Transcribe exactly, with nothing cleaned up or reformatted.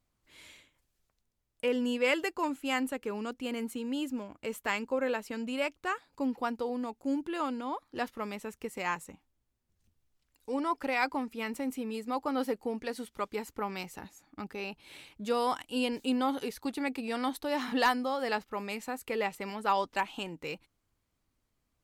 El nivel de confianza que uno tiene en sí mismo está en correlación directa con cuánto uno cumple o no las promesas que se hace. Uno crea confianza en sí mismo cuando se cumple sus propias promesas, ¿ok? Yo, y, y no, escúcheme que yo no estoy hablando de las promesas que le hacemos a otra gente.